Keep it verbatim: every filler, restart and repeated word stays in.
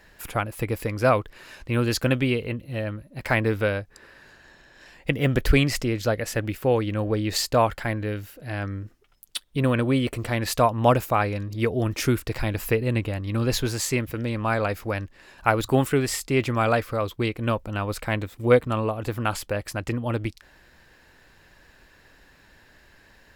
trying to figure things out. You know, there's going to be a, um, a kind of a an in-between stage, like I said before, you know, where you start kind of, um, you know, in a way you can kind of start modifying your own truth to kind of fit in again. You know, this was the same for me in my life when I was going through this stage in my life where I was waking up and I was kind of working on a lot of different aspects and I didn't want to be